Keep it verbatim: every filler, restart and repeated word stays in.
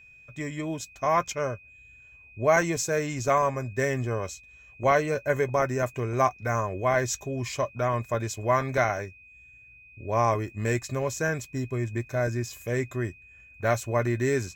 You use torture. Why you say he's armed and dangerous? Why you, everybody have to lock down? Why school shut down for this one guy? Wow, it makes no sense, people. It's because it's fakery. That's what it is.